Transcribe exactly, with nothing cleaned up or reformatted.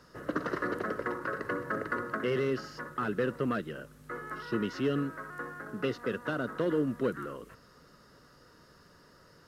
Eres Alberto Maya. Su misión, despertar a todo un pueblo.